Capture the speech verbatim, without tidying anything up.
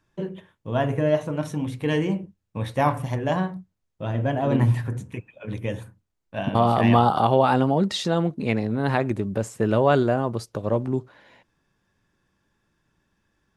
وبعد كده يحصل نفس المشكلة دي ومش هتعرف تحلها، وهيبان قوي ان انت كنت بتكذب قبل كده. فمش ما ما عارف. هو انا ما قلتش ان انا ممكن يعني ان انا هكذب، بس اللي هو اللي انا بستغرب له